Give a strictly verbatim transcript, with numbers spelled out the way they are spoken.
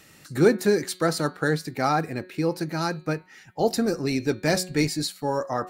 It's good to express our prayers to God and appeal to God, but ultimately the best basis for our